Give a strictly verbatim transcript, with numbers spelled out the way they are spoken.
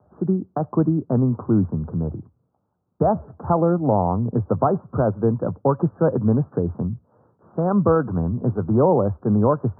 Diversity, Equity, and Inclusion Committee. Beth Keller-Long is the Vice President of Orchestra Administration. Sam Bergman is a violist in the orchestra